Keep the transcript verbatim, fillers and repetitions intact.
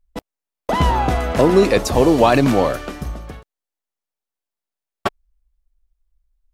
Only at Total Wine and More.